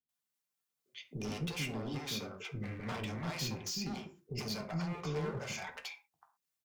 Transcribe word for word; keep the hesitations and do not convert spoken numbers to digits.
The additional use of "mitomycin C" is of unclear effect.